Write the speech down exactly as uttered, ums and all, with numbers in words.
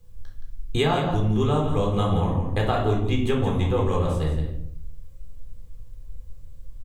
ইয়াত গুণ্ডোলা হ্ৰদ নামৰ এটা ঐতিহ্যমণ্ডিত হ্ৰদ আছে।